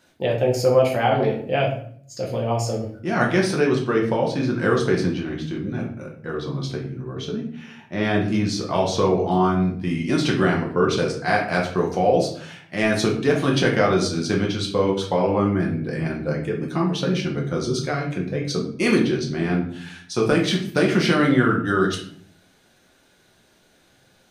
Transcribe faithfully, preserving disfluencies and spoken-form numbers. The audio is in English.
Yeah, thanks so much for having me. Yeah, it's definitely awesome. Yeah, our guest today was Bray Falls. He's an aerospace engineering student at uh, Arizona State University. And he's also on the Instagram-verse as at Astro Falls. And so definitely check out his, his images, folks. Follow him and, and uh, get in the conversation, because this guy can take some images, man. So thanks, thanks for sharing your, your experience.